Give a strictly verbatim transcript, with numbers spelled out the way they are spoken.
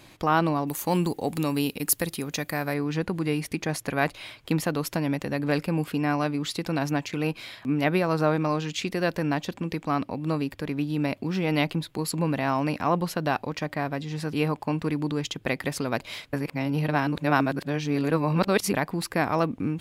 plánu alebo fondu obnovy experti očakávajú, že to bude istý čas trvať, kým sa dostaneme teda k veľkému finále. Vy už ste to naznačili. Mňa by ale zaujímalo, že či teda ten načrtnutý plán obnovy, ktorý vidíme, už je nejakým spôsobom reálny, alebo sa dá očakávať, že sa jeho kontúry budú ešte prekresľovať. Rakúska, ale